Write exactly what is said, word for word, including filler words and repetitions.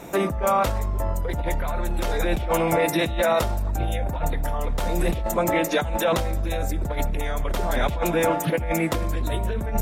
बैठे घर विच मेरे चुन मेजे यार नी बट खाण पैंदे मंगे जान जा लैंदे असीं बैठे आ बठाया बंदे उठने नहीं देंदे